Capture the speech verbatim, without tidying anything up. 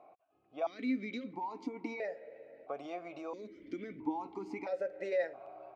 यार ये वीडियो बहुत छोटी है पर ये वीडियो तुम्हें बहुत कुछ सिखा सकती है।